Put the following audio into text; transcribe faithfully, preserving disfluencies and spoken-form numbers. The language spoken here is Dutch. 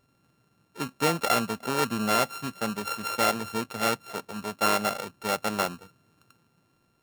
Ik denk aan de coördinatie van de sociale zekerheid voor onderdanen uit derde landen.